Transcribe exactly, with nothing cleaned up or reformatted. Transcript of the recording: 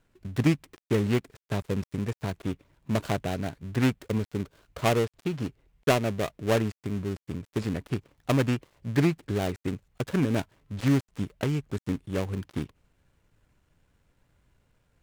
Greek ꯁꯦꯜꯌꯦꯛ ꯁꯥꯐꯝꯁꯤꯡꯗ ꯁꯥꯈꯤ꯫ ꯃꯈꯥ ꯇꯥꯅ ꯒ꯭ꯔꯤꯛ ꯑꯃꯁꯨꯡ ꯈꯥꯔꯣꯁꯊꯤꯒꯤ ꯆꯥꯅꯕ ꯋꯥꯔꯤ ꯁꯤꯡꯕꯨꯜꯁꯤꯡ ꯁꯤꯖꯤꯟꯅꯈꯤ ꯑꯃꯗꯤ ꯒ꯭ꯔꯤꯛ ꯂꯥꯏꯁꯤꯡ ꯑꯈꯟꯅꯅ ꯖ꯭ꯌꯨꯁꯀꯤ ꯑꯌꯦꯛꯄꯁꯤꯡ ꯌꯥꯎꯍꯟꯈꯤ꯫